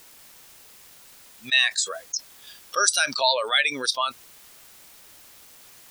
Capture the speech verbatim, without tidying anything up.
Max writes, first time caller writing a response.